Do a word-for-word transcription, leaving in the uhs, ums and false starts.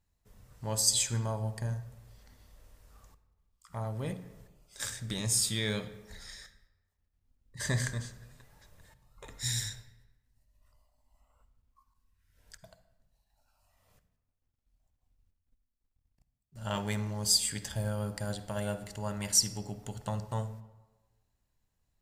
Moi aussi, je suis marocain. Ah ouais? Bien sûr. Ah oui, moi aussi, je suis très heureux car j'ai parlé avec toi. Merci beaucoup pour ton temps.